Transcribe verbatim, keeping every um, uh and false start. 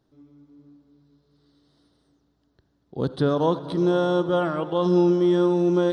وتركنا بعضهم يومئذ